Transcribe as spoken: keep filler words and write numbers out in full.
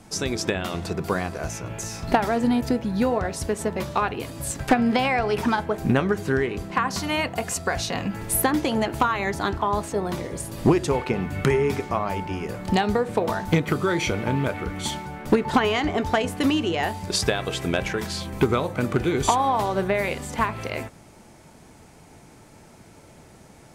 Things down to the brand essence that resonates with your specific audience. From there, we come up with number three, passionate expression, something that fires on all cylinders. We're talking big idea. Number four, integration and metrics. We plan and place the media, establish the metrics, develop and produce all the various tactics.